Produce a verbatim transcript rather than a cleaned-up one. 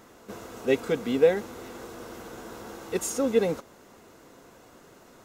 they could be there. It's still getting